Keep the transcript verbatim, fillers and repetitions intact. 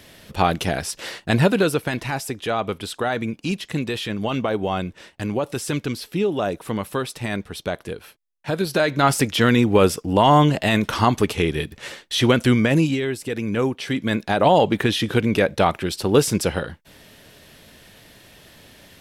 podcast. And Heather does a fantastic job of describing each condition one by one and what the symptoms feel like from a first-hand perspective. Heather's diagnostic journey was long and complicated. She went through many years getting no treatment at all because she couldn't get doctors to listen to her.